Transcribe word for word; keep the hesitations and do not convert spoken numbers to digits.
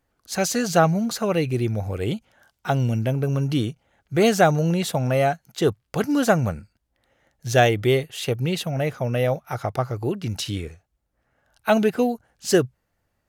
सासे जामुं सावरायगिरि महरै, आं मोनदांदोंमोन दि बे जामुंनि संनाया जोबोद मोजांमोन, जाय बे शेफनि संनाय-खावनायाव आखा-फाखाखौ दिन्थियो। आं बेखौ जोबोद